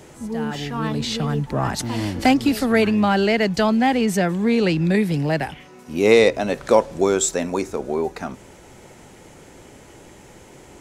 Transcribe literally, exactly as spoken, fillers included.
Star will shine, really shine really bright. bright. Thank you for reading my letter, Don. That is a really moving letter. Yeah, and it got worse than we thought. We'll come.